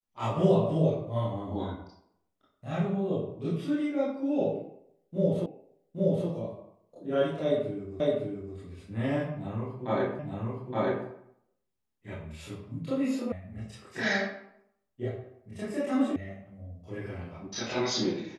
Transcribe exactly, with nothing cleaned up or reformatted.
あ、ボアボア。うんうんうん。なるほど。物理学を、もうそもうそっか、やりたいというたいということですね。なるほはい。ど、なるほはい。ど。いや、もうすほんとにすごい、めちゃくちゃいや、めちゃくちゃ楽しみね、もうこれからが。めっちゃ楽しみです。